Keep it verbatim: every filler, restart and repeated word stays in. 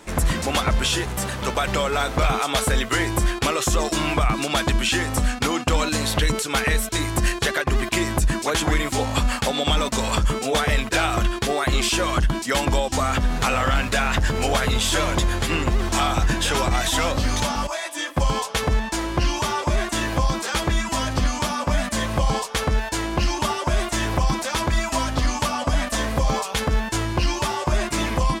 Mama appreciate, to bad dog like that, I'ma celebrate. Malo so umba, mama depreciate. No darling, straight to my estate. Check a duplicate, what you waiting for? Oh mama logo, more endowed, more insured. Young gopa, alaranda, more insured. Hmm, ah, show I show. You are waiting for, you are waiting for. Tell me what you are waiting for. You are waiting for. Tell me what you are waiting for. You are waiting for.